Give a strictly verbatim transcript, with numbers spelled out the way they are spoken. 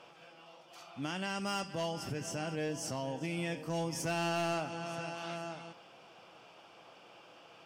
منم عباس پسر ساقی کوثر،